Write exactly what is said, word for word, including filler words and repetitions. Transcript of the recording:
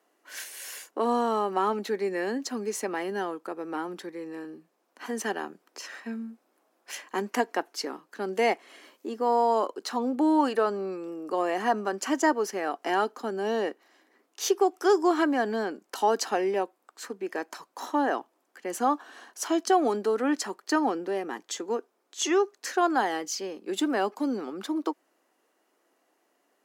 어, 마음 졸이는 전기세 많이 나올까 봐 마음 졸이는 한 사람 참 안타깝죠. 그런데 이거 정보 이런 거에 한번 찾아보세요. 에어컨을 켜고 끄고 하면은 더 전력 소비가 더 커요. 그래서 설정 온도를 적정 온도에 맞추고 쭉 틀어놔야지. 요즘 에어컨은 엄청 똑